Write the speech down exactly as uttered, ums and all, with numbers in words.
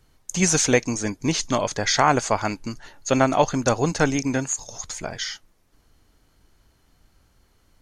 Diese Flecken sind nicht nur auf der Schale vorhanden, sondern auch im darunterliegenden Fruchtfleisch.